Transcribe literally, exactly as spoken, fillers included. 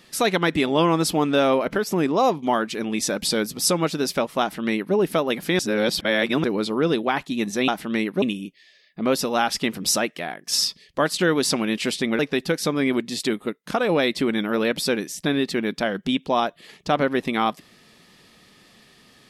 Looks like I might be alone on this one, though. I personally love Marge and Lisa episodes, but so much of this fell flat for me. It really felt like a fantasy. It was a really wacky and zany for me. Really, and most of the laughs came from sight gags. Bart's story was somewhat interesting, but like they took something that would just do a quick cutaway to in an early episode, extended it to an entire B plot, top everything off.